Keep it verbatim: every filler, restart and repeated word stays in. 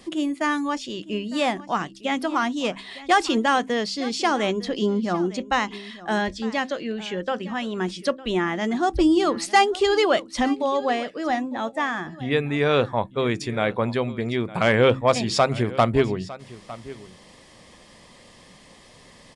轻松，我是于燕。哇，今天做欢喜，邀请到的是少年出英雄，这摆呃真正做优秀，到底欢迎嘛是做拼的，咱的好朋友 ，Thank you 立委陈柏惟委员老早。于燕你好，吼各位亲爱的观众朋友，大家好，我是 Thank you 陈柏惟。